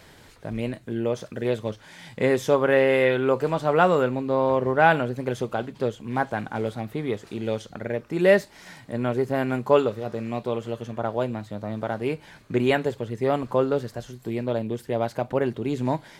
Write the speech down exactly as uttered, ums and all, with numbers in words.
también los riesgos. Eh, sobre lo que hemos hablado del mundo rural, nos dicen que los eucaliptos matan a los anfibios y los reptiles. Eh, nos dicen Coldo, fíjate, no todos los elogios son para Whiteman, sino también para ti. Brillante exposición, Coldo se está sustituyendo a la industria vasca por el turismo